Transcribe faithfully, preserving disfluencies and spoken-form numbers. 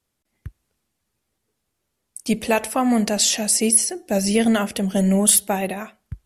Die Plattform und das Chassis basieren auf dem Renault Spider.